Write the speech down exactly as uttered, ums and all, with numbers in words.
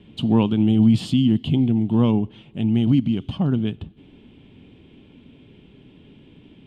world, and may we see your kingdom grow, and may we be a part of it.